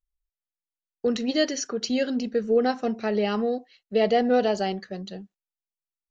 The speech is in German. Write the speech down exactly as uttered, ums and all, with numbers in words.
Und wieder diskutieren die Bewohner von Palermo, wer der Mörder sein könnte.